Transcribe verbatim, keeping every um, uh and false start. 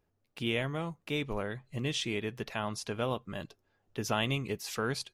Guillermo Gaebler initiated the town's development, designing its first